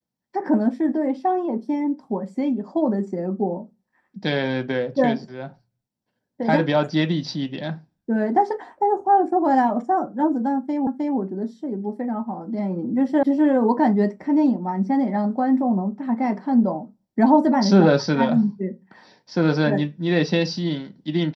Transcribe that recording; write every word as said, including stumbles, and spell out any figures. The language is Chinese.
它可能是对商业片妥协以后的结果。对对对，确对实对，拍的比较接地气一点。对，但是但是话又说回来，我上让子弹飞飞，我觉得是一部非常好的电影。就是就是我感觉看电影嘛，你先得让观众能大概看懂，然后再把你的是的，想法是的，加进去。是的，是的，对你你得先吸引一定